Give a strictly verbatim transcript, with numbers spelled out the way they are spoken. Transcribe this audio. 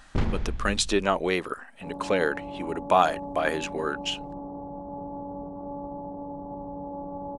But the prince did not waver and declared he would abide by his words.